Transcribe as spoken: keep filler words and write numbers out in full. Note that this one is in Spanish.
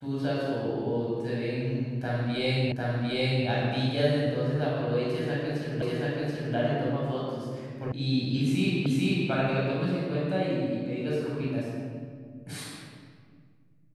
o, o te den también, también ardillas, entonces aproveche, saque el celular y toma fotos. Y, y sí, y sí, para que lo tomes en cuenta y, y me digas qué opinas.